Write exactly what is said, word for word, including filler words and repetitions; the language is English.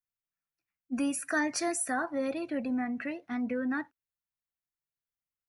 These sculptures are very rudimentary and do not